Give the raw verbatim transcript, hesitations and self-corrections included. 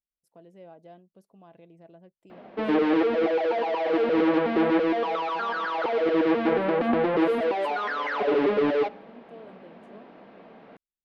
cuales se vayan pues como a realizar las actividades.